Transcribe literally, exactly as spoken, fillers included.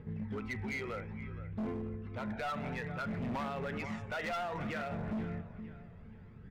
хоть и было. Тогда мне так мало, не стоял я